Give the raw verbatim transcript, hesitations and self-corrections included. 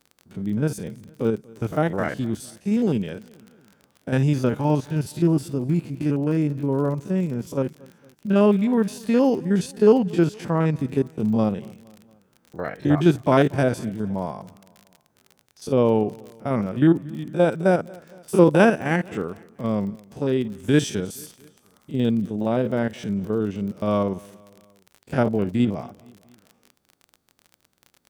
could be missing. But the fact right. that he was stealing it, and he's like, oh, I was going to steal it so that we could get away and do our own thing. And it's like, no, you were still, you're still just trying to get the money. Right. You're yeah. just bypassing your mom. So, I don't know. You're that that so that actor um, played Vicious in the live action version of Cowboy Bebop.